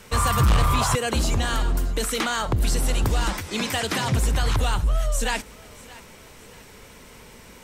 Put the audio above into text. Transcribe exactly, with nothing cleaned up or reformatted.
Pensava que era fixe ser original, pensei mal, fiz a ser igual, imitar o tal para ser tal e qual. Será que